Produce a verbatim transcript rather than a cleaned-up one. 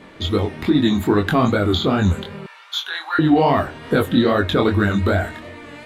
Roosevelt pleading for a combat assignment. "Stay where you are," F D R telegrammed back.